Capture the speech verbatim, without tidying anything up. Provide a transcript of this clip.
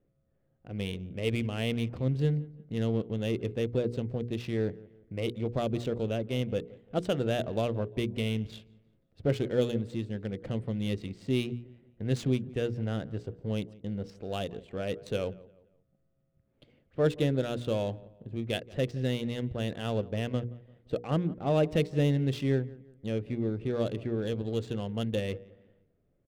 I mean, maybe Miami, Clemson, you know, when they if they play at some point this year, may, you'll probably circle that game. But outside of that, a lot of our big games, especially early in the season, are going to come from the S E C. And this week does not disappoint in the slightest, right? So first game that I saw is we've got Texas A and M playing Alabama. So I'm I like Texas A and M this year. You know, if you were here, if you were able to listen on Monday,